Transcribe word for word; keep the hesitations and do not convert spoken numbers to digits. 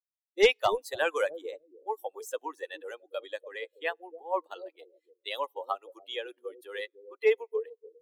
এই কাউন্সেলৰগৰাকীয়ে মোৰ সমস্যাবোৰ যেনেদৰে মোকাবিলা কৰে সেয়া মোৰ বৰ ভাল লাগে। তেওঁৰ সহানুভূতি আৰু ধৈৰ্য্যৰে গোটেইবোৰ কৰে।